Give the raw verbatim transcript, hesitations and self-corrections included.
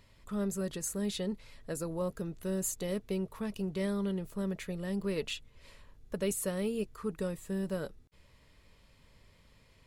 Crimes legislation as a welcome first step in cracking down on inflammatory language, but they say it could go further.